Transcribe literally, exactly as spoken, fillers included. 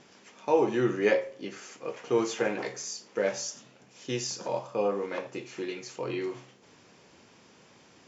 how would you react if a close friend expressed his or her romantic feelings for you